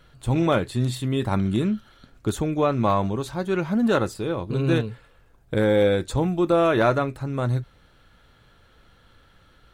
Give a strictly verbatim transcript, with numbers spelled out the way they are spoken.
정말 진심이 담긴 그 송구한 마음으로 사죄를 하는 줄 알았어요. 그런데 음. 에, 전부 다 야당 탓만 했고